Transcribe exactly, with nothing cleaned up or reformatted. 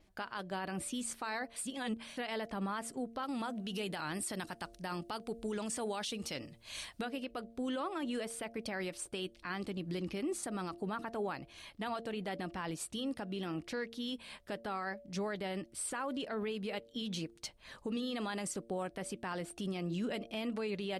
kaagarang ceasefire si Israel at Hamas upang magbigay daan sa nakatakdang pagpupulong sa Washington. Makikipagpulong ang U S Secretary of State Antony Blinken sa mga kumakatawan ng otoridad ng Palestine kabilang Turkey, Qatar, Jordan, Saudi Arabia at Egypt. Humingi naman ng suporta si Palestinian U N Envoy Riyad